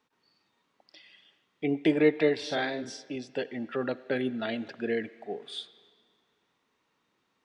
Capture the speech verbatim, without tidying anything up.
Integrated Science is the introductory ninth grade course.